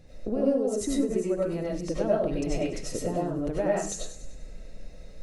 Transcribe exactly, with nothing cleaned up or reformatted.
Will was too busy working at his developing take to sit down with the rest.